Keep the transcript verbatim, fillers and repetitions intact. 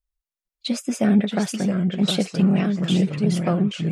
Just the sound of rustling and shifting round moved to his phone.